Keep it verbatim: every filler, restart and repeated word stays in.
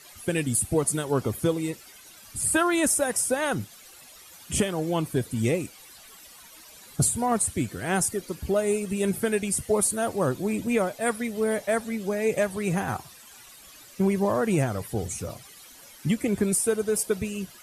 Xfinity Sports Network affiliate, Sirius X M, channel one fifty-eight. A smart speaker. Ask it to play the Xfinity Sports Network. We we are everywhere, every way, every how. And we've already had a full show. You can consider this to be